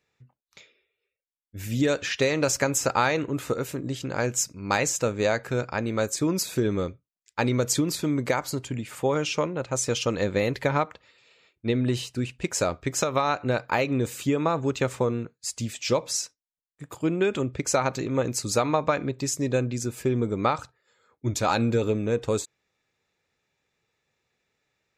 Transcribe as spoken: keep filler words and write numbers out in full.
Wir stellen das Ganze ein und veröffentlichen als Meisterwerke Animationsfilme. Animationsfilme gab es natürlich vorher schon, das hast du ja schon erwähnt gehabt, nämlich durch Pixar. Pixar war eine eigene Firma, wurde ja von Steve Jobs gegründet und Pixar hatte immer in Zusammenarbeit mit Disney dann diese Filme gemacht. Unter anderem, ne, Toy